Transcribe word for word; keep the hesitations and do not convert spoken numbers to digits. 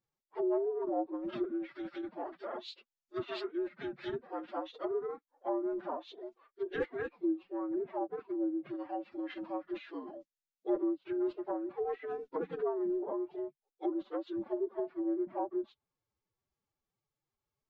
Hello and welcome to H P P Podcast. This is an H P P Podcast editor, Arden Castle, and each week we explore a new topic related to the House Motion Practice Journal. Whether it's demystifying poetry, breaking down a new article, or discussing public health related topics,